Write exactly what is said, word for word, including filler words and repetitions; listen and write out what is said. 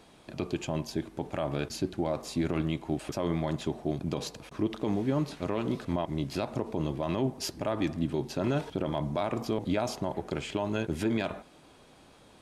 dotyczących poprawy sytuacji rolników w całym łańcuchu dostaw. Krótko mówiąc, rolnik ma mieć zaproponowaną sprawiedliwą cenę, która ma bardzo jasno określony wymiar